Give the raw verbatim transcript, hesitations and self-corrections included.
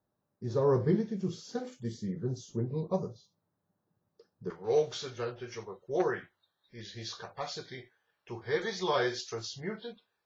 is our ability to self-deceive and swindle others. The rogue's advantage of a quarry is his capacity to have his lies transmuted